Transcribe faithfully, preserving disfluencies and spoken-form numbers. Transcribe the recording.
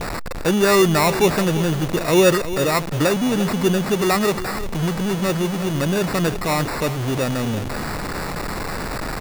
in jou navorsing is mens bietjie ouer raak, bly die risiko net so belangrik. Moet mens maar so bietjie minder van 'n kans vat as jy dan nou moet.